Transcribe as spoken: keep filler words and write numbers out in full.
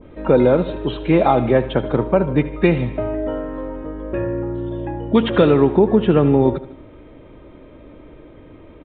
Colours उसके आज्ञा चक्र पर दिखते हैं। कुछ कलरों को कुछ रंगों